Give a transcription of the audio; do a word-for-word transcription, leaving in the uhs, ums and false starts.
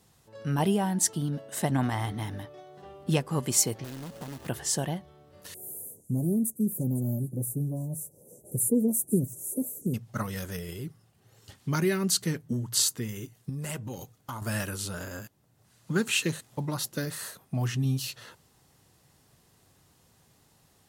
mariánským fenoménem. Jak ho vysvětlíme, pane profesore? Mariánský fenomén, prosím vás, to jsou vlastně všechny projevy mariánské úcty nebo averze ve všech oblastech možných.